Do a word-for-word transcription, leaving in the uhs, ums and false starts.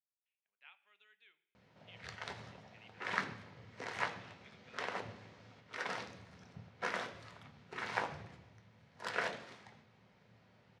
And without further ado, here is Kenny Baker.